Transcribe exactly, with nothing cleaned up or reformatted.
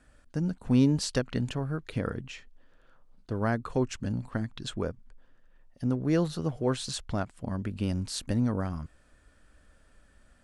Then the Queen stepped into her carriage, the rag coachman cracked his whip, and the wheels of the horse's platform began spinning around.